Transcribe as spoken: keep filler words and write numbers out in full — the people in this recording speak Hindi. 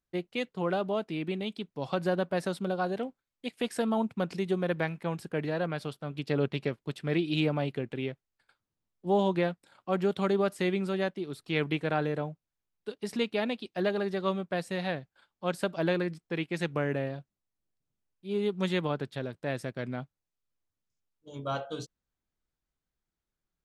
देखिए, थोड़ा बहुत ये भी नहीं कि बहुत ज़्यादा पैसा उसमें लगा दे रहा हूँ। एक फिक्स अमाउंट मंथली जो मेरे बैंक अकाउंट से कट जा रहा है, मैं सोचता हूँ कि चलो ठीक है, कुछ मेरी ई एम आई कट रही है, वो हो गया। और जो थोड़ी बहुत सेविंग्स हो जाती उसकी एफ डी करा ले रहा हूँ। तो इसलिए क्या है ना कि अलग अलग जगहों में पैसे हैं और सब अलग अलग तरीके से बढ़ रहे हैं। ये मुझे बहुत अच्छा लगता है ऐसा करना। नहीं, बात तो